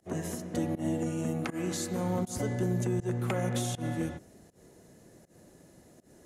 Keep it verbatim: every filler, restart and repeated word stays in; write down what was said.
With dignity and grace, now I'm slipping through the cracks of your